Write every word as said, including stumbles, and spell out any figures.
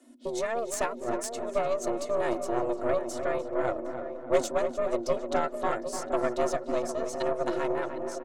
He journeyed southwards two days and two nights along the Great Straight Road, which went through the deep dark forests, over desert places, and over the high mountains.